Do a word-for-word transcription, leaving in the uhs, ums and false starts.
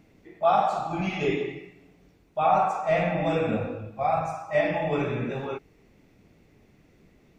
पाच गुणिले पाच एम वर्ग पाच एम वर्ग